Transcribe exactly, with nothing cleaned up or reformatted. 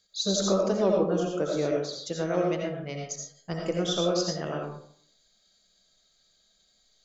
S'escolta en algunes ocasions, generalment en nens, en què no sol assenyalar.